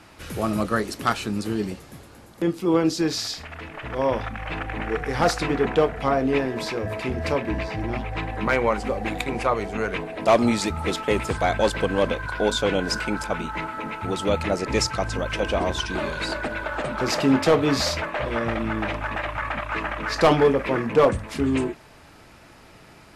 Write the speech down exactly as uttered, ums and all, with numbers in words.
one of my greatest passions, really. Influences, oh, it has to be the dub pioneer himself, King Tubby's, you know. The main one has got to be King Tubby's, really. Dub music was created by Osborne Roddick, also known as King Tubby, who was working as a disc cutter at Treasure House Studios. Because King Tubby's um, stumbled upon dub through